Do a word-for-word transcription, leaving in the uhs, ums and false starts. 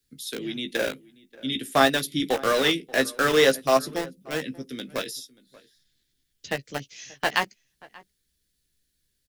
So yeah. we need to you need to find those people early, as early as possible, right, and put them in place. Totally. I, I,